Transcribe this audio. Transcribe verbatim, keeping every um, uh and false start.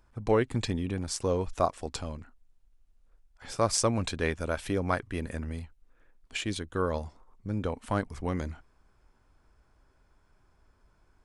The boy continued in a slow, thoughtful tone. I saw someone today that I feel might be an enemy. But she's a girl. Men don't fight with women.